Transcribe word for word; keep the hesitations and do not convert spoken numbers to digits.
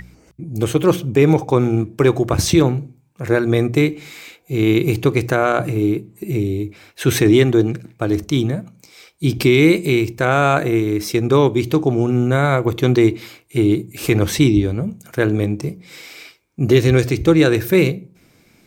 Nosotros vemos con preocupación realmente eh, esto que está eh, eh, sucediendo en Palestina y que eh, está eh, siendo visto como una cuestión de eh, genocidio, ¿no? Realmente. Desde nuestra historia de fe,